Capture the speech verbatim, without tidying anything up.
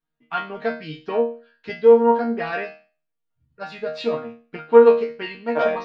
hanno capito che dovevano cambiare la situazione per quello che per il mezzo eh,